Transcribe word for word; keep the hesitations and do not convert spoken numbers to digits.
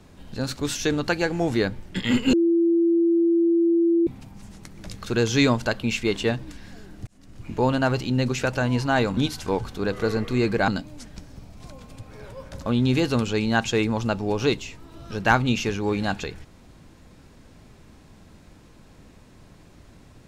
W związku z czym, no tak jak mówię, które żyją w takim świecie, bo one nawet innego świata nie znają. Nictwo, które prezentuje gra, oni nie wiedzą, że inaczej można było żyć, że dawniej się żyło inaczej.